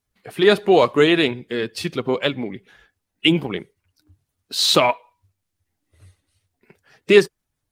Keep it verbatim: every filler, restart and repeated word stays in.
flere spor, grading, øh, titler på, alt muligt. Ingen problem. Så det er,